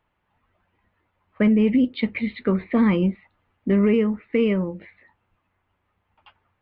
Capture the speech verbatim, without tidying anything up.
When they reach a critical size, the rail fails.